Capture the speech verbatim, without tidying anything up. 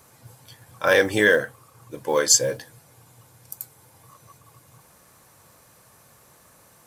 "I am here," the boy said.